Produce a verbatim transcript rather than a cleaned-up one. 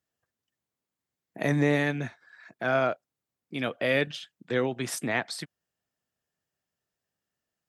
And then, uh, you know, edge, there will be snap